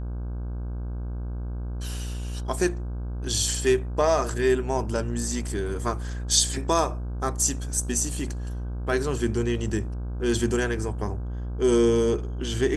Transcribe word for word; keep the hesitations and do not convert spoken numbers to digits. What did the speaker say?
En fait, je fais pas réellement de la musique. euh, Enfin, je fais pas un type spécifique. Par exemple, je vais te donner une idée. Euh, je vais donner un exemple, pardon. Euh, je vais